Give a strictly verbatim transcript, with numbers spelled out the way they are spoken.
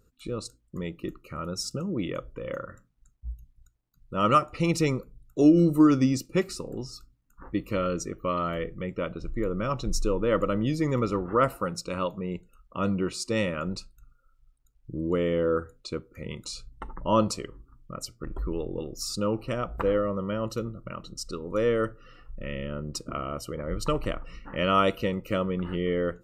just make it kind of snowy up there. Now I'm not painting over these pixels, because if I make that disappear, the mountain's still there, but I'm using them as a reference to help me understand where to paint onto. That's a pretty cool little snow cap there on the mountain. The mountain's still there. And uh, so we now have a snow cap. And I can come in here